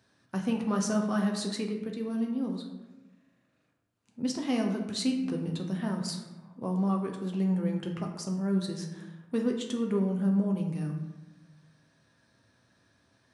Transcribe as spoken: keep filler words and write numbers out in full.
I think myself I have succeeded pretty well in yours." Mister Hale had preceded them into the house, while Margaret was lingering to pluck some roses with which to adorn her morning gown.